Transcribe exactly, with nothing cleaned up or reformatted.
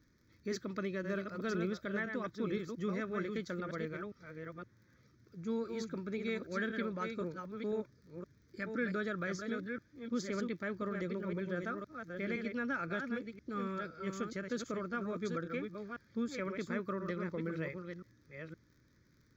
इस कंपनी के अंदर अगर निवेश करना है तो आपको रिस्क जो है वो लेके चलना पड़ेगा। जो इस कंपनी के ऑर्डर की मैं बात करूँ तो अप्रैल दो हज़ार बाईस में टू सेवेंटी फाइव करोड़ देखने को मिल रहा था। पहले कितना था, अगस्त में एक सौ छत्तीस करोड़ था, वो अभी बढ़ के टू सेवेंटी फाइव करोड़ देखने को मिल रहा है।